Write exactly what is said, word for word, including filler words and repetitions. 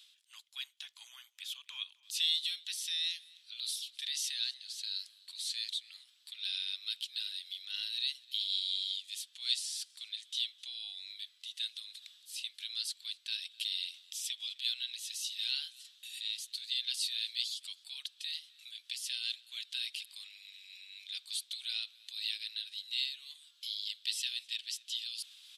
nos cuenta cómo empezó todo. Sí, yo empecé a los trece años a coser, ¿no? Con la máquina de mi madre, y después con el tiempo me di dando siempre más cuenta de que se volvía una necesidad. Eh, estudié en la Ciudad de México corte, me empecé a dar cuenta de que con la costura podía ganar dinero y empecé a vender vestidos